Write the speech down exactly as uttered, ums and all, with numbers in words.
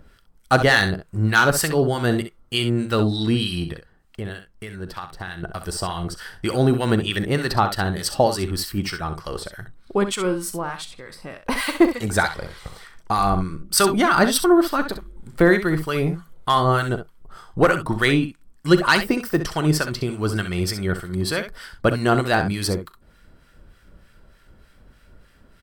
Again, not a single woman in the lead in a, in the top ten of the songs. The only woman even in the top ten is Halsey, who's featured on Closer. Which was last year's hit. Exactly. Um, so, yeah, I just want to reflect very briefly on what a great... Like, I think that twenty seventeen was an amazing year for music, but none of that music